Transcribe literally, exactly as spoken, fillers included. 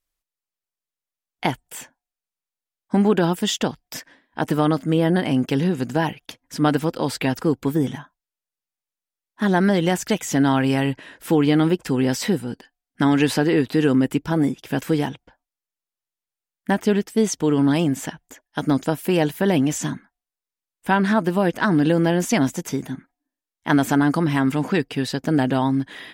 ett. Hon borde ha förstått att det var något mer än en enkel huvudvärk som hade fått Oscar att gå upp och vila. Alla möjliga skräckscenarier for genom Victorias huvud när hon rusade ut ur rummet i panik för att få hjälp. Naturligtvis borde hon ha insett att något var fel för länge sedan. För han hade varit annorlunda den senaste tiden. Ända sedan han kom hem från sjukhuset den där dagen